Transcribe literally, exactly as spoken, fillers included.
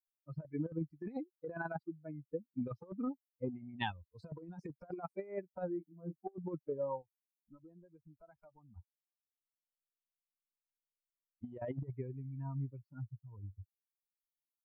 O sea, el primer veintitrés eran a la sub veinte y los otros eliminados. O sea, podían aceptar la oferta de, como del fútbol, pero no podían representar a Japón más. Y ahí ya quedó eliminado mi personaje favorito.